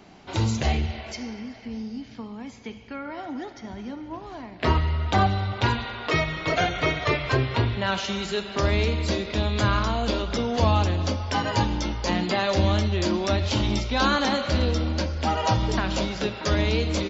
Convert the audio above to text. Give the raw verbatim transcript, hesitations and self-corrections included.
Stay. Two, three, four, stick around, we'll tell you more. Now she's afraid to come out of the water, and I wonder what she's gonna do. Now she's afraid to